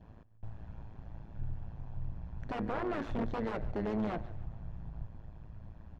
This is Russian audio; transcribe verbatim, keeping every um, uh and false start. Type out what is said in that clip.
Ты думаешь интеллект или нет?